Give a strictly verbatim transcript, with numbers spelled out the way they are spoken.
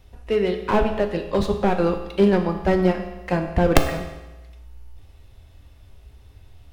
del hábitat del oso pardo en la montaña cantábrica.